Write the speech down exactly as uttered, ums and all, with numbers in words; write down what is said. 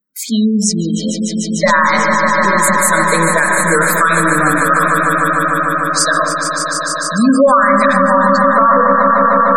teams meeting that isn't something that you're finally running yourself. You won, I want to probably